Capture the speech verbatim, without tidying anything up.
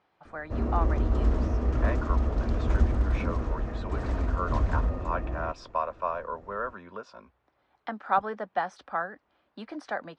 software you already use. Anchor will then distribute your show for you so it can be heard on Apple Podcasts, Spotify, or wherever you listen. And probably the best part, you can start making